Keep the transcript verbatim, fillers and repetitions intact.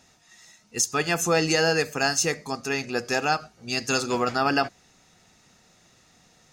España fue aliada de Francia contra Inglaterra mientras gobernaba la